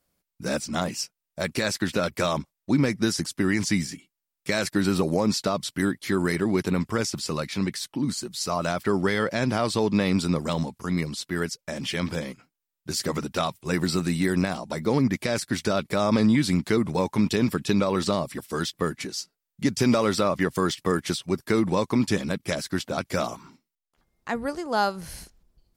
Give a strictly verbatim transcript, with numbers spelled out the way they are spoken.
That's nice. At Caskers dot com, we make this experience easy. Caskers is a one-stop spirit curator with an impressive selection of exclusive, sought-after, rare, and household names in the realm of premium spirits and champagne. Discover the top flavors of the year now by going to Caskers dot com and using code welcome ten for ten dollars off your first purchase. Get ten dollars off your first purchase with code welcome ten at Caskers dot com. I really love